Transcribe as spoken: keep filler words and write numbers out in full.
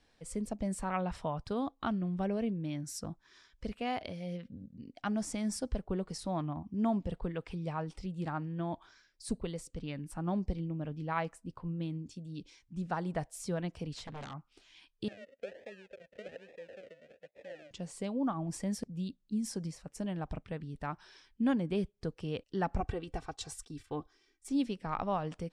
senza pensare alla foto, hanno un valore immenso, perché eh, hanno senso per quello che sono, non per quello che gli altri diranno su quell'esperienza, non per il numero di likes, di commenti, di, di validazione che riceverà. E cioè, se uno ha un senso di insoddisfazione nella propria vita, non è detto che la propria vita faccia schifo. Significa a volte